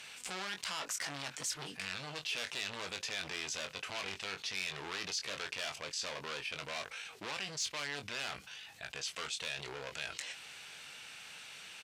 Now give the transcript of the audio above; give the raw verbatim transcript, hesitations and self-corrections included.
four talks coming up this week. And we'll check in with attendees at the twenty thirteen Rediscover Catholic celebration about what inspired them at this first annual event.